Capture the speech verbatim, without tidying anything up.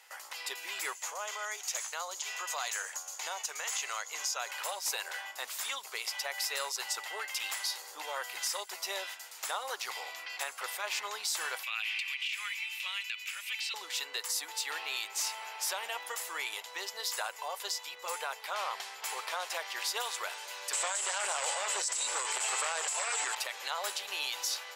to be your primary technology provider, not to mention our inside call center and field-based tech sales and support teams who are consultative, knowledgeable, and professionally certified to ensure you find the perfect solution that suits your needs. Sign up for free at business dot office depot dot com or contact your sales rep to find out how Office Depot can provide all your technology needs.